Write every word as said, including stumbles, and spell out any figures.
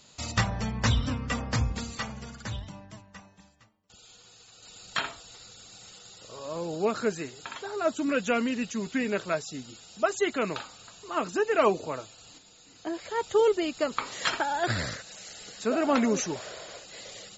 وخزه دا لا څومره جامې دي چې وتوی نه خلاصېږي بس یې که نو ماغزه دې راوخوړه ښه ټول به یې کم څه در باندې وشو